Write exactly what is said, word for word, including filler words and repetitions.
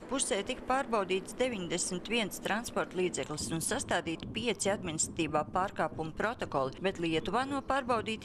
Pusē tika pārbaudīts deviņdesmit viens transporta līdzeklis un sastādīti pieci administratīvā pārkāpuma protokoli, bet Lietuvā no pārbaudītiem